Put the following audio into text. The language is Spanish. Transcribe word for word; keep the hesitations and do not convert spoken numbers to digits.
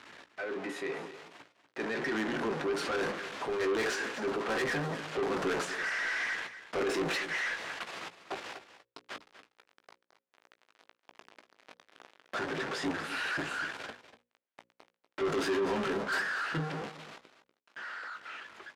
A ver, dice, tener que vivir con tu ex, con el ex de tu pareja o con tu ex. Para siempre. Ándale, pues sí. Pero tú serías un hombre, ¿no?